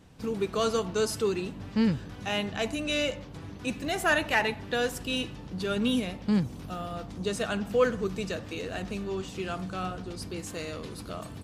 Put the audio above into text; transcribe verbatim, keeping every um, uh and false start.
Through because of the story and I think ये इतने सारे कैरेक्टर्स की जर्नी है hmm. uh, जैसे अनफोल्ड होती जाती है. आई थिंक वो श्री राम का जो स्पेस है उसका